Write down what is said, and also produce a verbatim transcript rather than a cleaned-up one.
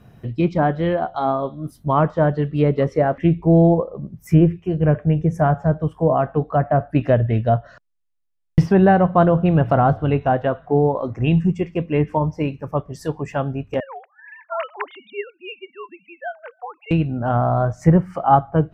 ये चार्जर अ, smart charger भी है, जैसे आप बैटरी को सेफ के रखने के साथ-साथ उसको ऑटो कट ऑफ भी कर देगा। बिस्मिल्लाहिर्रहमानिर्रहीम, मैं फराज मलिक आज आपको ग्रीन फ्यूचर के प्लेटफॉर्म से एक दफ़ा फिर से खुशामदीद कह रहा हूं। सिर्फ आप तक